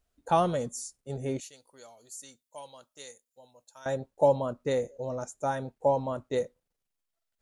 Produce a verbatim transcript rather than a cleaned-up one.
Comments in Haitian Creole, you say commenter one more time, commenter one last time, commenter.